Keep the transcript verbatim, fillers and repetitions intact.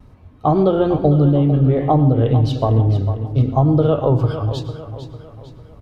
Anderen ondernemen weer andere inspanningen in andere overgangsregio's.